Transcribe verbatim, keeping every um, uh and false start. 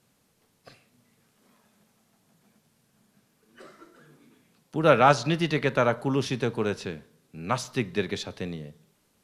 পুরা রাজনীতিটাকে তারা কুলুষিত করেছে নাস্তিকদেরকে সাথে নিয়ে।